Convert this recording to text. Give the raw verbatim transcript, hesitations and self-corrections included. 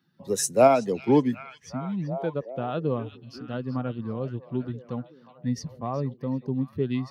da cidade, ao clube? Sim, muito adaptado, a cidade é maravilhosa, o clube então nem se fala, então eu estou muito feliz